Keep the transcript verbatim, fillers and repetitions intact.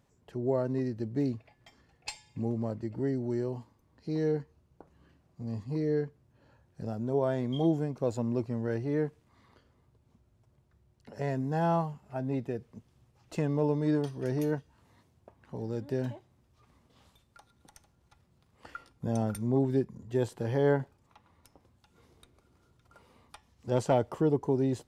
to where I needed to be. Move my degree wheel here and then here. And I know I ain't moving because I'm looking right here. And now I need that ten millimeter right here. Hold that there. Now I moved it just a hair. That's how critical these